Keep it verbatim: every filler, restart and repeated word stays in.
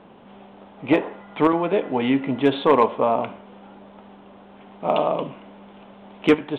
get through with it, where you can just sort of uh, uh, give it to